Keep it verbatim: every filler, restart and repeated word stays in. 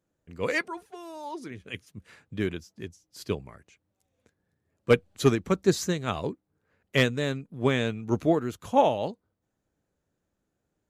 and go, April Fools! And he's like, dude, it's it's still March. But so they put this thing out, and then when reporters call,